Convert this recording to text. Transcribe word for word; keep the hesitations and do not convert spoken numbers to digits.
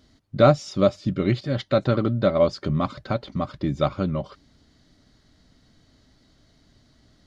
Das, was die Berichterstatterin daraus gemacht hat, macht die Sache noch